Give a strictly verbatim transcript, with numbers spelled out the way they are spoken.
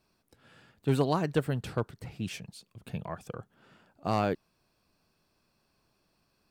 There's a lot of different interpretations of King Arthur. Uh,